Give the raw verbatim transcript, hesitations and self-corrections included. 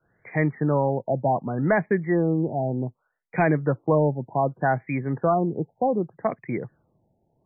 intentional about my messaging and kind of the flow of a podcast season. So I'm excited to talk to you.